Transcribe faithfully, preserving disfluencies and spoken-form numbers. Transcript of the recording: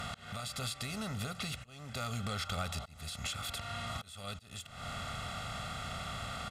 Was das denen wirklich bringt, darüber streitet die Wissenschaft. Bis heute ist